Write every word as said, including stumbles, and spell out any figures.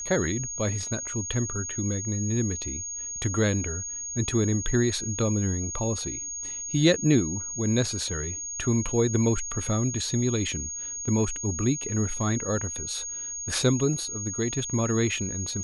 carried by his natural temper to magnanimity, to grandeur, and to an imperious and domineering policy, he yet knew, when necessary, to employ the most profound dissimulation, the most oblique and refined artifice, the semblance of the greatest moderation and simplicity.